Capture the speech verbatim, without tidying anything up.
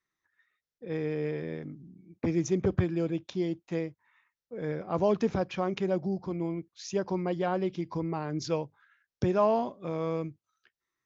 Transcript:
ehm, per esempio per le orecchiette. Eh, a volte faccio anche ragù con un, sia con maiale che con manzo, però eh,